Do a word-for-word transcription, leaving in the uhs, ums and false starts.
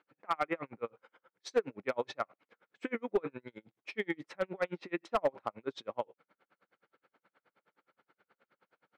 大量的圣母雕像，所以如果你去参观一些教堂的时候，